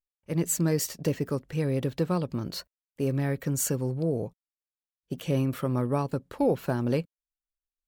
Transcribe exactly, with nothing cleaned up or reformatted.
in its most difficult period of development, the American Civil War. He came from a rather poor family,